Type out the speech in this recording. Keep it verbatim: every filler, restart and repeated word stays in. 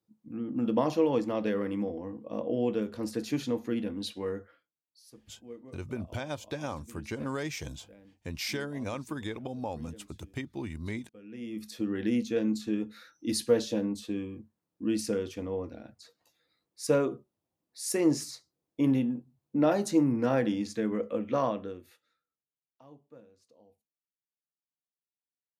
the martial law is not there anymore. Uh, all the constitutional freedoms were that have been passed down for generations, and sharing unforgettable moments with the people you meet. Belief to religion, to expression, to research, and all that. So since in the nineteen nineties, there were a lot of outbursts